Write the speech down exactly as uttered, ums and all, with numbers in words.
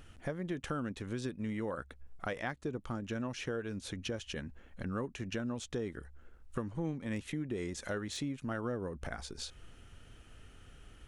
Having determined to visit New York, I acted upon General Sheridan's suggestion and wrote to General Stager, from whom in a few days I received my railroad passes.